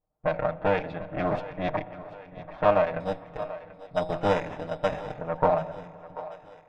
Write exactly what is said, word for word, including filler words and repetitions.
näevad tõeliselt ilusad liibid, salaja mõtteid, nagu tõelisele kasvusele kohane.